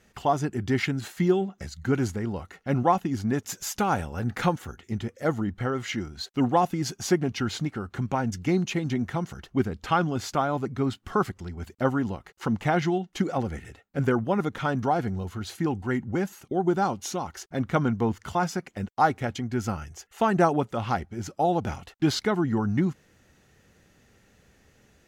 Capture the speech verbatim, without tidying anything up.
Closet additions feel as good as they look, and Rothy's knits style and comfort into every pair of shoes. The Rothy's signature sneaker combines game-changing comfort with a timeless style that goes perfectly with every look, from casual to elevated. And their one-of-a-kind driving loafers feel great with or without socks and come in both classic and eye-catching designs. Find out what the hype is all about. Discover your new